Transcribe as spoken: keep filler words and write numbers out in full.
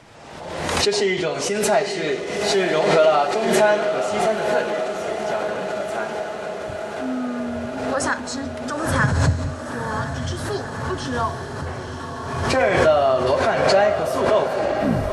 这是一种新菜式，是融合了中餐和西餐的特点，叫融合餐。嗯，我想吃中餐，我只吃素，不吃肉。这儿的罗汉斋和素豆腐